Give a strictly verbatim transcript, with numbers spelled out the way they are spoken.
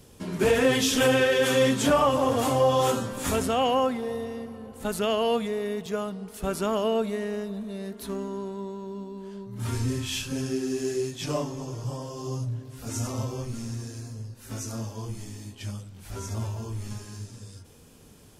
به عشق جان فضای فضای جان فضای تو، به عشق جان فضای فضای جان فضای